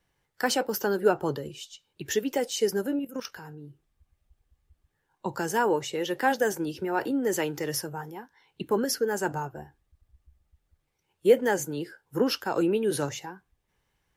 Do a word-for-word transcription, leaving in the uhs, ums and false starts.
Kasia postanowiła podejść i przywitać się z nowymi wróżkami. Okazało się, że każda z nich miała inne zainteresowania i pomysły na zabawę. Jedna z nich, wróżka o imieniu Zosia,